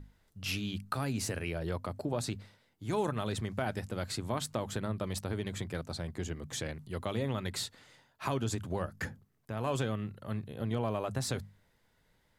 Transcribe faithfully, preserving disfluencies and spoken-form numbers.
G. Kaiseria, joka kuvasi journalismin päätehtäväksi vastauksen antamista hyvin yksinkertaiseen kysymykseen, joka oli englanniksi How does it work? Tämä lause on, on, on jollain lailla tässä